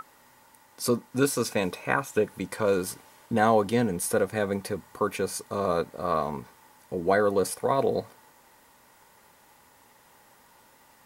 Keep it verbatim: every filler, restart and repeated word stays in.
So this is fantastic because now again, instead of having to purchase a, um, a wireless throttle,